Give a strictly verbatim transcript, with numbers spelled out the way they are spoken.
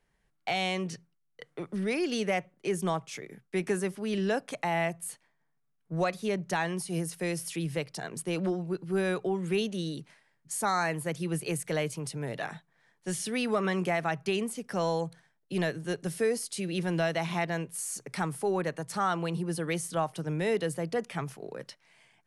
And really that is not true, because if we look at what he had done to his first three victims, there were already signs that he was escalating to murder. The three women gave identical, you know, the, the first two, even though they hadn't come forward at the time when he was arrested after the murders, they did come forward.